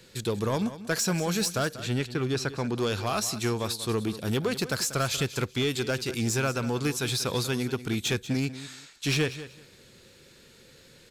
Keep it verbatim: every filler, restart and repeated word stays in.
v dobrom, tak sa môže stať, že niektorí ľudia sa k vám budú aj hlásiť, že o vás chcú robiť a nebudete tak strašne trpieť, že dáte inzerát a modliť sa, že sa ozve niekto príčetný. Čiže